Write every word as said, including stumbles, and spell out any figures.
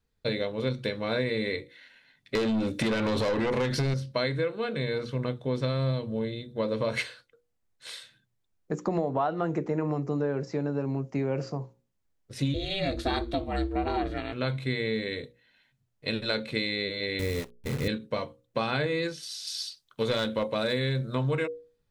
Digamos, el tema de el tiranosaurio Rex en Spider-Man es una cosa muy what the fuck. Es como Batman que tiene un montón de versiones del multiverso. Sí, exacto, por ejemplo, la versión en la que en la que el papá es, o sea, el papá de no murió